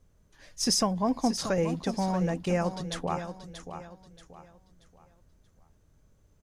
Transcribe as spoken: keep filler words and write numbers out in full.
se sont rencontrés durant la guerre de Troie.